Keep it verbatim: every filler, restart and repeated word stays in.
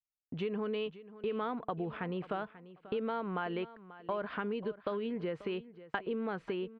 جنہوں نے امام ابو حنیفہ، امام مالک اور حمید الطویل جیسے ائمہ سے